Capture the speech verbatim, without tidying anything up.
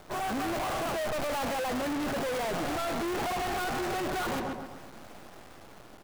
ñu ne ko ko ko la gala ñu ñu ko yaay